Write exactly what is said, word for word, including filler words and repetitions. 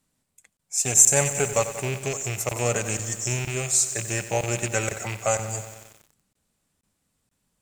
Si è sempre battuto in favore degli indios e dei poveri delle campagne.